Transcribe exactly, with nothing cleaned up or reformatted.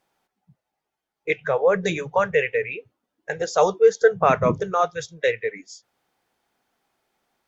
It covered the Yukon Territory and the southwestern part of the Northwest Territories.